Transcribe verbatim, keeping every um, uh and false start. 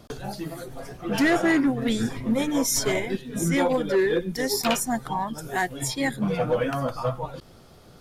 deux rue Louis Ménessier, zéro deux, deux cent cinquante à Thiernu